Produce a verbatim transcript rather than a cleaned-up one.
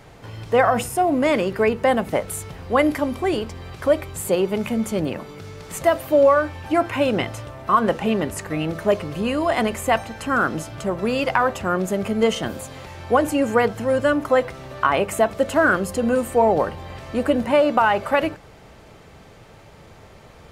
There are so many great benefits. When complete, click Save and Continue. Step four, your payment. On the payment screen, click View and Accept Terms to read our terms and conditions. Once you've read through them, click I accept the terms to move forward. You can pay by credit